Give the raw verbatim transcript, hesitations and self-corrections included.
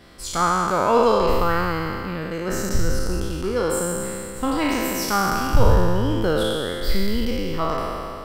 strong girl friend, you know, they listen to the squeaky wheels. And sometimes it's the strong people who need those groups, who need to be helped.